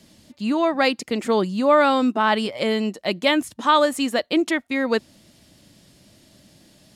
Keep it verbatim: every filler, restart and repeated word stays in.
your right to control your own body and against policies that interfere with